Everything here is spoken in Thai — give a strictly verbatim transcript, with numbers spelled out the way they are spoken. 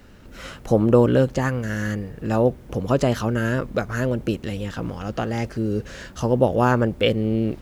ผมโดนเลิกจ้างงานแล้วผมเข้าใจเขานะแบบห้างมันปิดอะไรเงี้ยครับหมอแล้วตอนแรกคือเขาก็บอกว่ามันเป็น